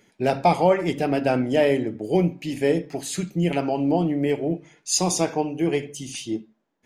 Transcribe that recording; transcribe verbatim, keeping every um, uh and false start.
La parole est à Madame Yaël Braun-Pivet, pour soutenir l'amendement numéro cent cinquante-deux rectifié.